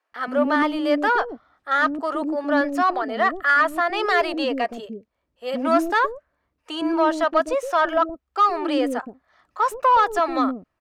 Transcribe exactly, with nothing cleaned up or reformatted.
हाम्रो मालीले त आँपको रुख उम्रन्छ भनेर आशा नै मारिदिएका थिए। हेर्नुहोस् त, तीन वर्षपछि सर्लक्क उम्रिएछ। कस्तो अचम्म!